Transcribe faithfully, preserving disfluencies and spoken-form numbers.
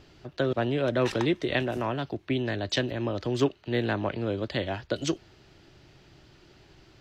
Và như ở đầu clip thì em đã nói là cục pin này là chân M thông dụng nên là mọi người có thể tận dụng.